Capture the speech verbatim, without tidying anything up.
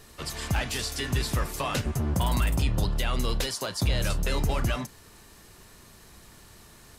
I just did this for fun. All my people download this, let's get a Billboard number.